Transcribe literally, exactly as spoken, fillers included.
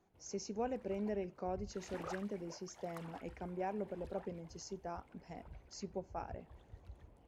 Se si vuole prendere il codice sorgente del sistema e cambiarlo per le proprie necessità, beh, si può fare.